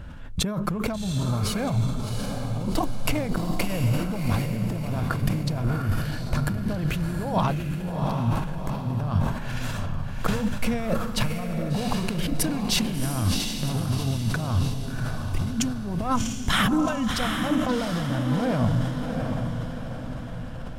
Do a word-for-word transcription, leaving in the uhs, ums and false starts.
제가 그렇게 한번 물어봤어요. 어떻게 그렇게 매번 만들 때마다 그 대작을 다큐멘터리 필름으로 아주 유명합니다. 그렇게 잘 만들고 그렇게 히트를 치느냐라고 물어보니까 대중보다 반 발짝만 빨라야 된다는 거예요.